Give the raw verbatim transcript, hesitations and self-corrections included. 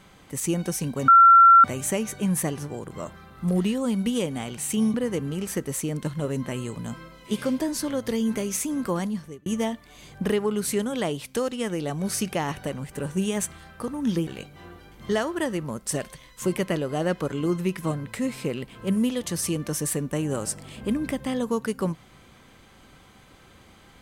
setecientos cincuenta y seis en Salzburgo. Murió en Viena el cinco de mil setecientos noventa y uno. Y con tan solo treinta y cinco años de vida, revolucionó la historia de la música hasta nuestros días con un lele. La obra de Mozart fue catalogada por Ludwig von Köchel en mil ochocientos sesenta y dos en un catálogo que comp-